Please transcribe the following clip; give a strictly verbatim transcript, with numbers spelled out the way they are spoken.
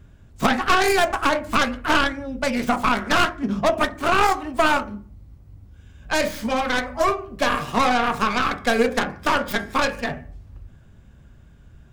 Von allem Anfang an bin ich so verraten und betrogen worden. Es wurde ein ungeheurer Verrat geübt am deutschen Volke.